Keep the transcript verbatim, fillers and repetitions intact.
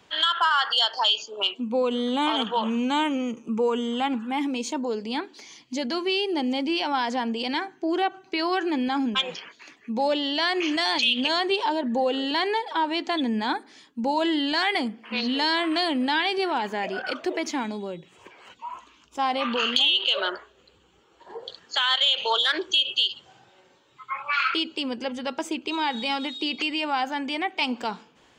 ना पा दिया था इसमें। बोलन बो... न बोलन मैं हमेशा बोलती हाँ जदों भी नन्ने की आवाज़ आती है ना पूरा प्योर नन्ना हुंदा है। बोलन न न दी अगर बोलन आवे तो नन्ना, बोलन लन नाने की आवाज़ आ रही है, इत्थों पहचानो वर्ड सारे बोलन। ठीक है मैम, सारे बोलन। टीटी टीटी मतलब जो आप सीटी मारते हैं उहदे टीटी की आवाज़ आती है ना, टैंका